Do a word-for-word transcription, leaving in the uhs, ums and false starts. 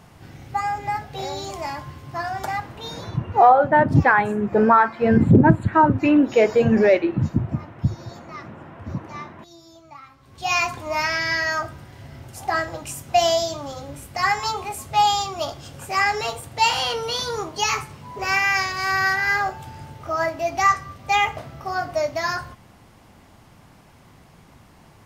All that time, the Martians must have been getting ready. Just now, stomach spinning, stomach spinning, stomach spinning. Just now, call the doctor, call the doctor.